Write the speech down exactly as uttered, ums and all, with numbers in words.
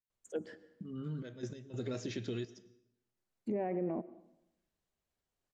Mhm, weil man ist nicht mehr der klassische Tourist. Ja, genau.